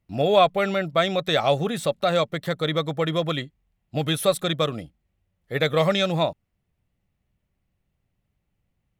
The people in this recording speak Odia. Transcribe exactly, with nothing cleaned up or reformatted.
ମୋ ଆପଏଣ୍ଟମେଣ୍ଟ ପାଇଁ ମତେ ଆହୁରି ସପ୍ତାହେ ଅପେକ୍ଷା କରିବାକୁ ପଡ଼ିବ ବୋଲି ମୁଁ ବିଶ୍ୱାସ କରିପାରୁନି । ଏଇଟା ଗ୍ରହଣୀୟ ନୁହଁ ।